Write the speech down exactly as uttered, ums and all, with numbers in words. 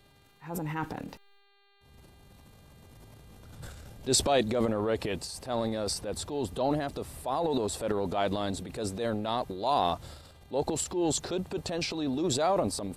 It hasn't happened. Despite Governor Ricketts telling us that schools don't have to follow those federal guidelines because they're not law, local schools could potentially lose out on some